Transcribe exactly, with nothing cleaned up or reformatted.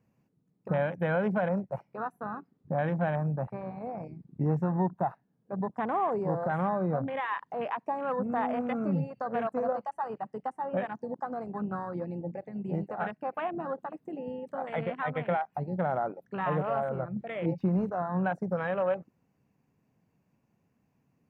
Te, te veo diferente. ¿Qué pasó? Te veo diferente. ¿Qué? ¿Y eso busca? ¿Los busca novios? Busca novios. Pues mira, eh, es que a mí me gusta mm, este estilito, pero, estilo... pero estoy casadita, estoy casadita, eh. no estoy buscando ningún novio, ningún pretendiente, ah. pero es que pues me gusta el estilito, déjame. Hay que, hay que, hay que aclararlo. Claro, hay que aclararlo. Siempre. Y chinita, un lacito, nadie lo ve.